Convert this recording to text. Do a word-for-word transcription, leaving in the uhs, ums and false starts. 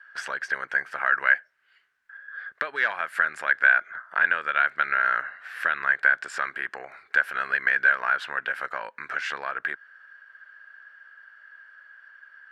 Just likes doing things the hard way. But we all have friends like that. I know that I've been a friend like that to some people. Definitely made their lives more difficult and pushed a lot of people.